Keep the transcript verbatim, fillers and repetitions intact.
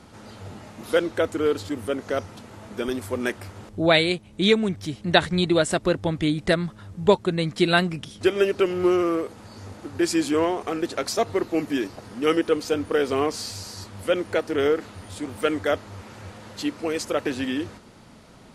vingt-quatre heures sur vingt-quatre danañ fa nekk. waaye yemuñ ci ndax ñii di waa sapeur pompier itam bokk nañ ci lang gi. jël nañu itam décision ànd ci ak sapeur pompier ñoom itam seen présence vingt-quatre heures sur vingt-quatre ci point stratégique yi.